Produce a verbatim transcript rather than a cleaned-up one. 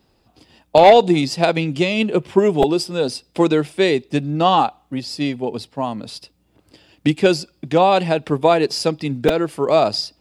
All these, having gained approval, listen to this, for their faith, did not receive what was promised, because God had provided something better for us,